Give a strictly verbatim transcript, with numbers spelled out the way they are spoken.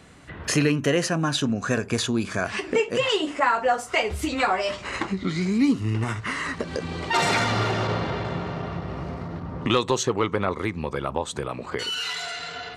Si le interesa más su mujer que su hija... ¿De qué eh... hija habla usted, signore? Lina. Los dos se vuelven al ritmo de la voz de la mujer.